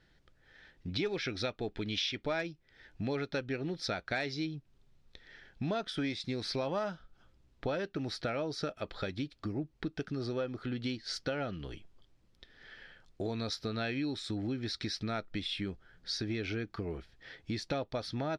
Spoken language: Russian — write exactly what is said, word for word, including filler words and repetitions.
Девушек за попу не щипай, может обернуться оказией. Макс уяснил слова, поэтому старался обходить группы так называемых людей стороной. Он остановился у вывески с надписью «Свежая кровь» и стал посматривать,